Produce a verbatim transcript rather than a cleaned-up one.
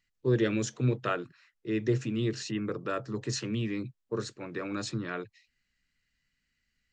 podríamos como tal eh, definir si en verdad lo que se mide corresponde a una señal